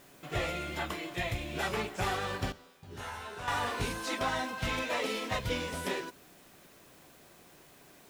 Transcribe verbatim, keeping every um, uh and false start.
一番きれいな季節